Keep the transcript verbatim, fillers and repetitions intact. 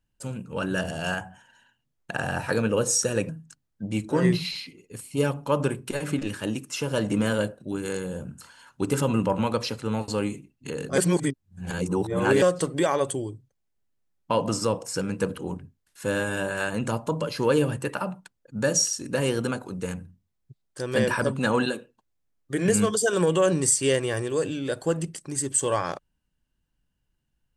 ولا آه، حاجة من اللغات السهلة جدا، ايوه. بيكونش فيها قدر الكافي اللي يخليك تشغل دماغك و... وتفهم البرمجة بشكل نظري. آه، ده اسمه فيديو، هيدوخ من عليه. هي التطبيق على طول. اه بالظبط زي ما انت بتقول، فانت هتطبق شوية وهتتعب، بس ده هيخدمك قدام. فانت تمام. طب حاببني اقول لك؟ بالنسبة مم. مثلا لموضوع النسيان، يعني الو- الأكواد دي بتتنسي بسرعة،